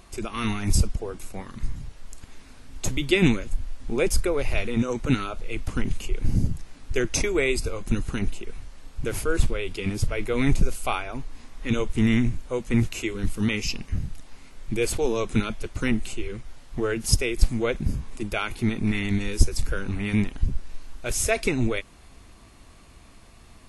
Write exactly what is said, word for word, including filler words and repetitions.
to the online support forum. To begin with, let's go ahead and open up a print queue. There are two ways to open a print queue. The first way, again, is by going to the file and opening Open Queue Information. This will open up the print queue where it states what the document name is that's currently in there. A second way